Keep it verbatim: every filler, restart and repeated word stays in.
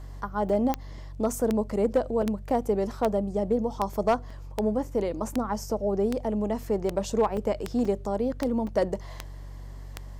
عدن نصر مكرد والمكاتب الخدمية بالمحافظة وممثل المصنع السعودي المنفذ لمشروع تأهيل الطريق الممتد.